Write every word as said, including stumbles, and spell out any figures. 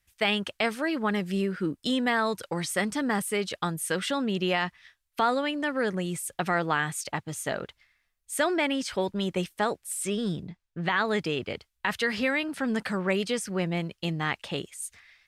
thank every one of you who emailed or sent a message on social media following the release of our last episode. So many told me they felt seen, validated, after hearing from the courageous women in that case.